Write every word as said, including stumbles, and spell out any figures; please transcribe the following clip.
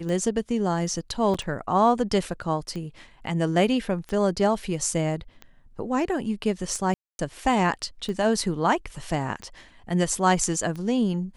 Elizabeth Eliza told her all the difficulty, and the lady from Philadelphia said, "But why don't you give the slices of fat to those who like the fat, and the slices of lean